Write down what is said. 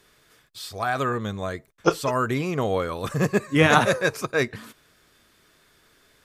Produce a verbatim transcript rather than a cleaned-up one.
slather them in like sardine oil. Yeah. It's like,